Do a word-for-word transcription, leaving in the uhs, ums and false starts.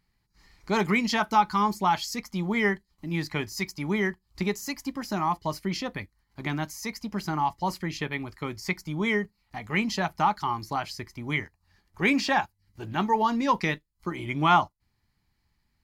Go to greenchef.com slash 60weird and use code sixty weird to get sixty percent off plus free shipping. Again, that's sixty percent off plus free shipping with code sixty weird at greenchef.com slash 60weird. Green Chef, the number one meal kit for eating well.